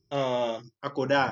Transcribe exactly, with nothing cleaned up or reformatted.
เอ่อ Agoda